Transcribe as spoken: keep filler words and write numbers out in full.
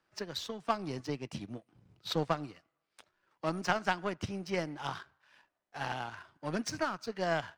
这个说方言这个题目，说方言，我们常常会听见啊，呃，我们知道这个